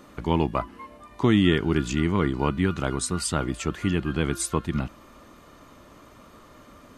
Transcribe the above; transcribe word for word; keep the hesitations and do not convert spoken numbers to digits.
Goluba, koji je uređivao i vodio Dragoslav Savić od hiljadu devetsto